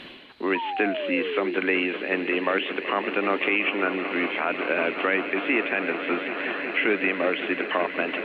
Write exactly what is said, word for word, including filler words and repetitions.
we still see some delays in the emergency department on occasion, and we've had uh, very busy attendances through the emergency department.